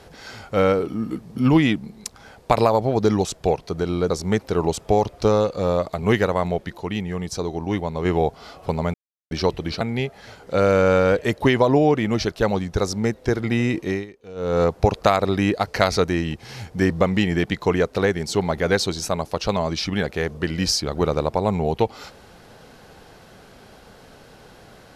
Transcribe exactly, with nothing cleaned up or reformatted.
Eh, lui parlava proprio dello sport, del trasmettere lo sport eh, a noi che eravamo piccolini. Io ho iniziato con lui quando avevo fondamentalmente diciotto diciotto anni eh, e quei valori noi cerchiamo di trasmetterli e eh, portarli a casa dei, dei bambini, dei piccoli atleti, insomma, che adesso si stanno affacciando a una disciplina che è bellissima, quella della pallanuoto.